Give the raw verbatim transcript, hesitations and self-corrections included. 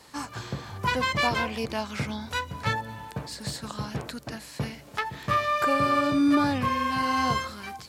de parler d'argent, ce sera tout à fait comme à la radio.